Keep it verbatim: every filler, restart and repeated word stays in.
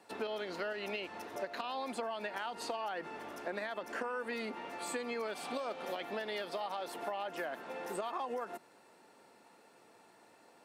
This building is very unique. The columns are on the outside and they have a curvy, sinuous look like many of Zaha's projects. Zaha worked